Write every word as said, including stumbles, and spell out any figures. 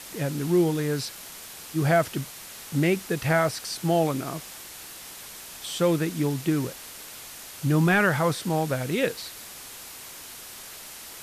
And the rule is you have to make the task small enough so that you'll do it, no matter how small that is.